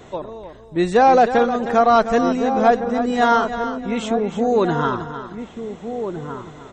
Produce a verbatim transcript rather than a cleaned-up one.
بزالة المنكرات اللي بهالدنيا يشوفونها